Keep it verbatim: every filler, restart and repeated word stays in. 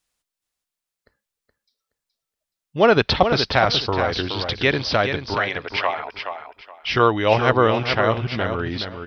One of the toughest tasks for writers is to get inside the brain of a child. Sure, we all have our own childhood memories,